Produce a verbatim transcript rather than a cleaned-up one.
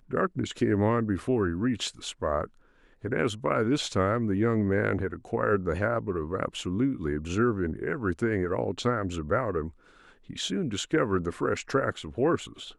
Darkness came on before he reached the spot, and as by this time the young man had acquired the habit of absolutely observing everything at all times about him, he soon discovered the fresh tracks of horses.